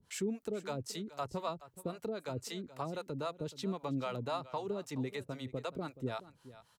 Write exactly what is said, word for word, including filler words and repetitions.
ಶೂಂತ್ರಗಾಚಿ ಅಥವಾ ಸಂತ್ರಗಾಚಿ ಭಾರತದ ಪಶ್ಚಿಮ ಬಂಗಾಳದ ಹೌರಾ ಜಿಲ್ಲೆಗೆ ಸಮೀಪದ ಪ್ರಾಂತ್ಯ.